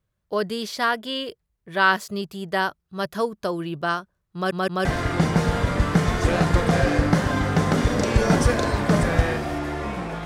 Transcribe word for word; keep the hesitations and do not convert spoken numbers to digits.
ꯑꯣꯗꯤꯁꯥꯒꯤ ꯔꯥꯖꯅꯤꯇꯤꯗ ꯃꯊꯧ ꯇꯧꯔꯤꯕ ꯃꯔꯨ